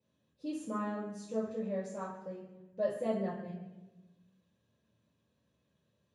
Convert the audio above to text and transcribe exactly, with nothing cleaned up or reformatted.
He smiled and stroked her hair softly, but said nothing.